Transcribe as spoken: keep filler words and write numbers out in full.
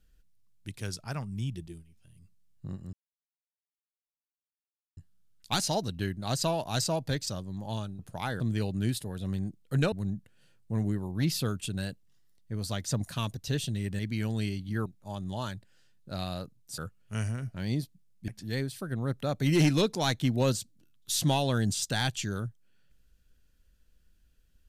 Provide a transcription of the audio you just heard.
because I don't need to do anything. Mm-mm. I saw the dude. I saw I saw pics of him on prior some of the old news stores. I mean, or no, when when we were researching it, it was like some competition. He had maybe only a year online. Uh, sir, uh-huh. I mean, he's yeah, he was freaking ripped up. He he looked like he was smaller in stature.